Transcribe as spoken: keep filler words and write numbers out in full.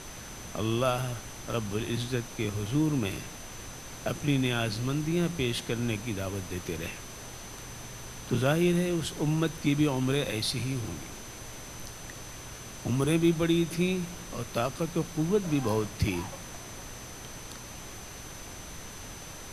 अल्लाह रब्बुल इज़्ज़त के हुजूर में अपनी नियाज़मंदियाँ पेश करने की दावत देते रहे, तो जाहिर है उस उम्मत की भी उम्रें ऐसी ही होंगी। उम्रें भी बड़ी थीं और ताकत और क़ुव्वत भी बहुत थी।